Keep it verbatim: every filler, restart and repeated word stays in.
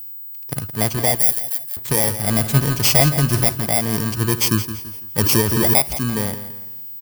Laten we dat volgen. En dat vond ik interessant om te zeggen bij de introductie. Dat je via achttiende